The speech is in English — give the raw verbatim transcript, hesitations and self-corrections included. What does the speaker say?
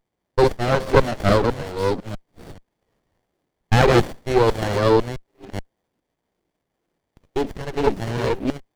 I would feel my own. It's going to be